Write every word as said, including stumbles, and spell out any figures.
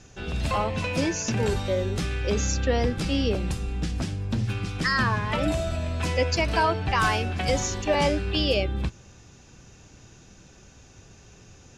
of this hotel is twelve p m and the checkout time is twelve p m